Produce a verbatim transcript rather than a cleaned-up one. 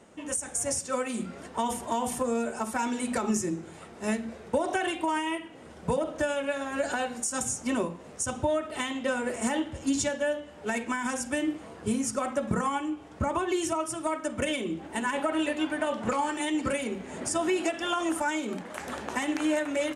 The success story of, of uh, a family comes in. Uh, both are required, both are, are, are you know, support and uh, help each other. Like my husband, he's got the brawn, probably he's also got the brain, and I got a little bit of brawn and brain. So we get along fine, and we have made